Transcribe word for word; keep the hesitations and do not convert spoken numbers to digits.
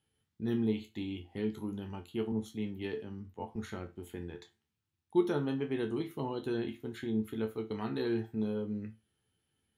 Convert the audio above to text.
nämlich die hellgrüne Markierungslinie im Wochenchart befindet. Gut, dann wären wir wieder durch für heute. Ich wünsche Ihnen viel Erfolg im Handel.